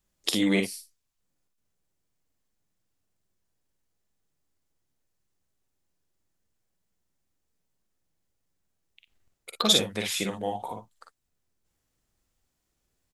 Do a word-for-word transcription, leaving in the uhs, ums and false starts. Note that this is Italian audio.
Kiwi. Che cos'è un delfino moco?